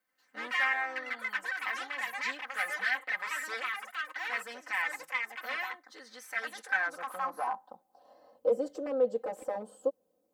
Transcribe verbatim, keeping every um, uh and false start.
Então, algumas dicas, né, para você fazer em casa, antes de sair de casa com o gato. Existe uma medicação super